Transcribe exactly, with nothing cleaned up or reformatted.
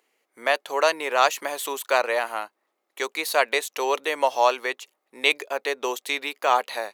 ਮੈਂ ਥੋੜ੍ਹਾ ਨਿਰਾਸ਼ ਮਹਿਸੂਸ ਕਰ ਰਿਹਾ ਹਾਂ ਕਿਉਂਕਿ ਸਾਡੇ ਸਟੋਰ ਦੇ ਮਾਹੌਲ ਵਿੱਚ ਨਿੱਘ ਅਤੇ ਦੋਸਤੀ ਦੀ ਘਾਟ ਹੈ।